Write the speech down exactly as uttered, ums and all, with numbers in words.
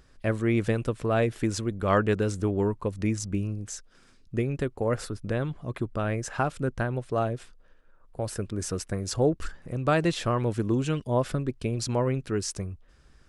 Every event of life is regarded as the work of these beings. The intercourse with them occupies half the time of life, constantly sustains hope, and by the charm of illusion often becomes more interesting.